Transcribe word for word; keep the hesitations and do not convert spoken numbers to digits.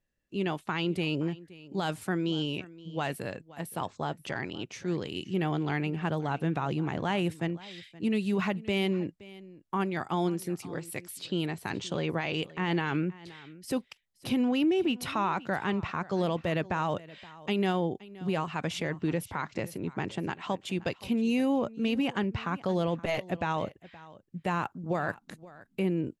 you know, finding love for me was a, a self-love journey, truly, you know, and learning how to love and value my life. And, you know, you had been on your own since you were sixteen, essentially, right? And um, so can we maybe talk or unpack a little bit about, I know we all have a shared Buddhist practice and you've mentioned that helped you, but can you maybe unpack a little bit about that work in